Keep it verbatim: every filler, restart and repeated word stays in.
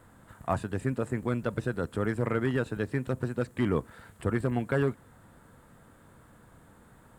a setecientos cincuenta pesetas. Chorizo Revilla, setecientas pesetas kilo. Chorizo Moncayo,